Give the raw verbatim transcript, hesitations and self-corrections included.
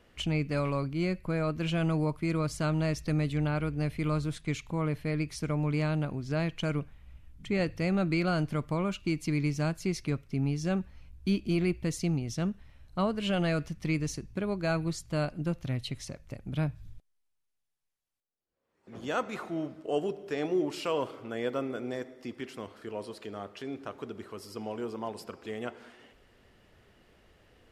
ideologije koje je održano u okviru osamnaeste Međunarodne filozofske škole Felix Romulijana u Zaječaru, čija je tema bila antropološki i civilizacijski optimizam i ili pesimizam, a održana je od trideset prvog avgusta do trećeg septembra. Ja bih u ovu temu ušao na jedan netipično filozofski način, tako da bih vas zamolio za malo strpljenja.